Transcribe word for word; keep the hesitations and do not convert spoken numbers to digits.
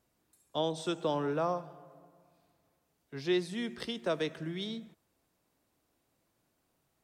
En ce temps-là, Jésus prit avec lui